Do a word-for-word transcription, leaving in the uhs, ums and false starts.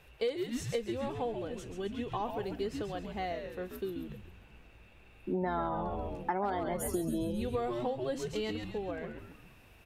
If if you were homeless, would you offer to give someone head for food? No, I don't want an S T D. You were homeless and poor.